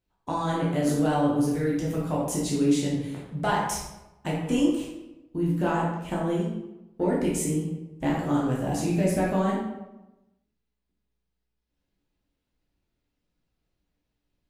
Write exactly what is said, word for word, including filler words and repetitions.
on as well. It was a very difficult situation. But I think we've got Kelly or Dixie back on with us. Are you guys back on?